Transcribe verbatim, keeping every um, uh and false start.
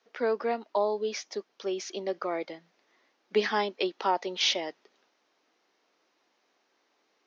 The program always took place in the garden, behind a potting shed.